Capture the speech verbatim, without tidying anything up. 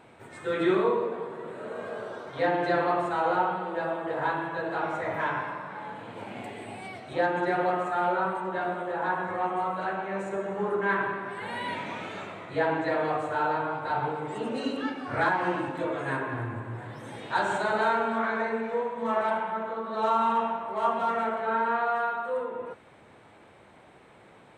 Setuju? Yang jawab salam mudah-mudahan tetap sehat. Yang jawab salam mudah-mudahan Ramadannya sempurna. Yang jawab salam tahun ini raih kemenangan. Assalamualaikum warahmatullahi wabarakatuh.